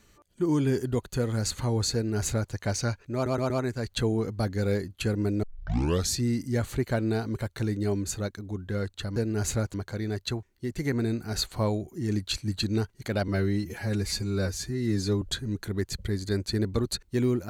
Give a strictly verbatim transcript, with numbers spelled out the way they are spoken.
ልዑል ዶክተር አስፋወሰን አስራተ ካሳ ነዋሪነታቸው በአገረ ጀርመን ነው። ራሲ የአፍሪካና መካከለኛው ምስራቅ ጉዳዮች አመን አስራት መካሪ ናቸው። የኢቴጌመንን አስፋው የልጅ ልጅና የቀዳማዊ ኃይለ ሥላሴ የዘውድ ምክር ቤት ፕሬዝዳንት የነበሩት የልዑል